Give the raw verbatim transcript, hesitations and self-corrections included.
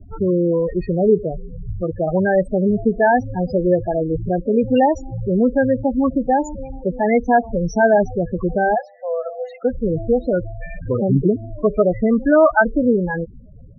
su, y su mérito, porque algunas de estas músicas han servido para ilustrar películas y muchas de estas músicas están hechas, pensadas y ejecutadas por músicos prodigiosos. ¿Por ejemplo? Pues por ejemplo, Arthur Lehman.